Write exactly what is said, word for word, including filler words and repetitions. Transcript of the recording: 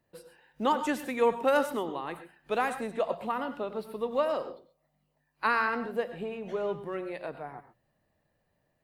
not just for your personal life, but actually he's got a plan and purpose for the world, and that he will bring it about.